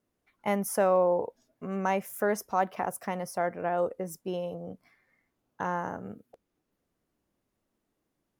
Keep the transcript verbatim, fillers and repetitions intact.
And so my first podcast kind of started out as being um